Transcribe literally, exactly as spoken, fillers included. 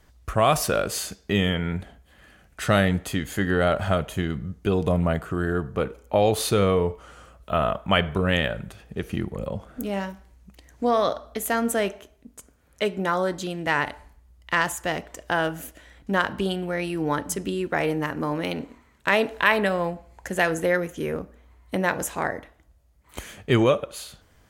process in trying to figure out how to build on my career, but also uh, my brand, if you will. Yeah. Well, it sounds like acknowledging that aspect of not being where you want to be right in that moment. I I know because I was there with you, and that was hard. It was.